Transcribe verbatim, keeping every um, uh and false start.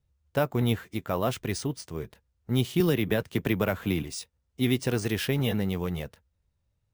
Так у них и коллаж присутствует. Нехило ребятки прибарахлились, и ведь разрешения на него нет.